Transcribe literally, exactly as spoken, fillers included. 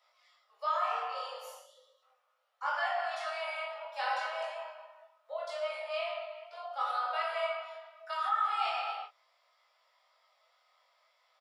Why means अगर कोई जगह है तो क्या जगह है, वो जगह है तो कहाँ पर है, कहाँ है।